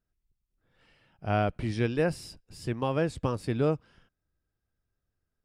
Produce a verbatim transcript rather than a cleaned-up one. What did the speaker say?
Euh, puis je laisse ces mauvaises pensées-là